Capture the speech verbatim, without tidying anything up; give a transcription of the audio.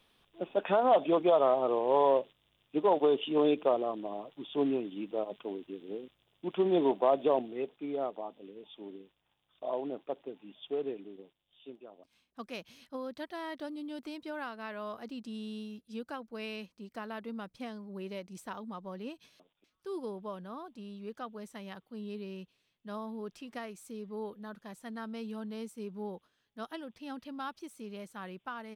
စခန်းကပြောပြတာကတော့ဒီကောက်ပွဲရှိဝင်ကာလမှာဦးစိုးမြင့်ရေးသားထုတ်ဝေခဲ့တယ်ဦးထွန်းမြင့်ကိုဘာကြောင့်မဲပေးရပါတယ်လဲဆိုရင်စာအုပ်နဲ့ပတ်သက်ပြီးဆွဲတယ်လို့ရှင်းပြပါဟုတ်ကဲ့ဟိုဒေါက်တာဒေါ်ညိုညိုသင်းပြောတာကတော့အဲ့ဒီဒီရွေးကောက်ပွဲဒီကာလအတွင်းမှာဖြန့်ဝေတဲ့ဒီစာအုပ်မှာပေါ့လေသူ့ကိုပေါ့နော်ဒီရွေးကောက်ပွဲဆိုင်ရာအခွင့်အရေးတွေနော်ဟိုထိခိုက်စေဖို့နောက်တစ်ခါဆန္ဒမဲရောနေစေဖို့နော်အဲ့လိုထင်အောင်ထင်မှားဖြစ်စေတဲ့စာတွေပါတယ်